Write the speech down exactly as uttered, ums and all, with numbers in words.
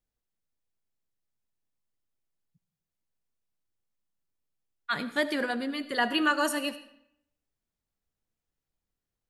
Ah, infatti probabilmente la prima cosa che